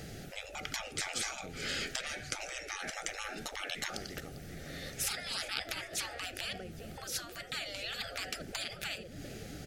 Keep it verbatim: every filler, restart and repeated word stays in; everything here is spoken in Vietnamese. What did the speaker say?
nhưng bất công trong xã hội, cho nên phóng viên vào mà cái nón của báo đề cập. Phát ngôn nói tắt trong bài viết một số vấn đề lý luận và thực tiễn về